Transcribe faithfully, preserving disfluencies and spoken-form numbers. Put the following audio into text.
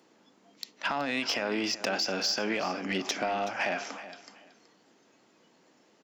How many calories does a serving of Fritada have?